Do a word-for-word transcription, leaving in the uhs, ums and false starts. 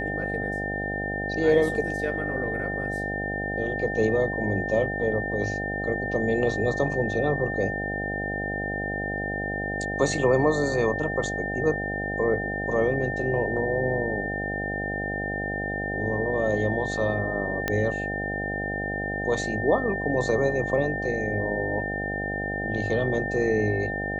imágenes. Sí, a era el que les llaman hologramas. Era el que te iba a comentar, pero pues creo que también no es, no es tan funcional porque, pues si lo vemos desde otra perspectiva, probablemente no, no, no lo vayamos a ver pues igual como se ve de frente o ligeramente